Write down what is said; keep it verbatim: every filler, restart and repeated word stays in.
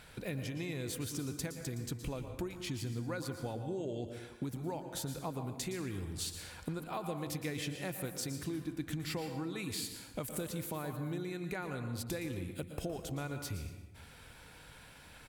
But engineers were still attempting to plug breaches in the reservoir wall with rocks and other materials, and that other mitigation efforts included the controlled release of thirty-five million gallons daily at Port Manatee.